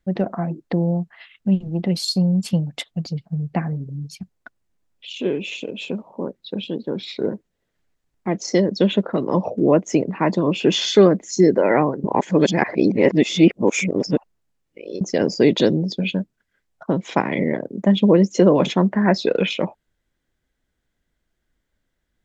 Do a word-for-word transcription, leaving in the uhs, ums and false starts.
我的耳朵，对鱼的心情有超级超级大的影响。是是是会，就是就是，而且就是可能火警它就是设计的，让你往复的这黑一点必须有什么意见，所以真的就是很烦人。但是我就记得我上大学的时候。